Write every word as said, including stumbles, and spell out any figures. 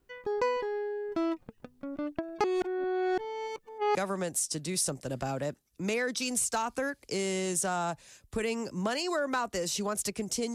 governments to do something about it. Mayor Jean Stothert is uh, putting money where her mouth is. She wants to continue